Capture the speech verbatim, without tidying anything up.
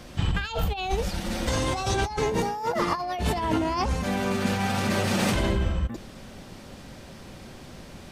Hi friends, welcome to our channel.